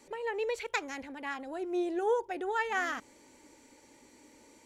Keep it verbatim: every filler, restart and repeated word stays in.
ไม่แล้วนี่ไม่ใช่แต่งงานธรรมดานะเว้ยมีลูกไปด้วยอ่ะ